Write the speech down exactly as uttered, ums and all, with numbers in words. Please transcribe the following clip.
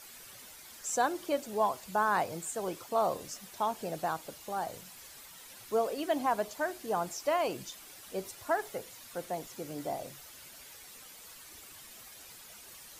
Some kids walked by in silly clothes, talking about the play. We'll even have a turkey on stage. It's perfect for Thanksgiving Day.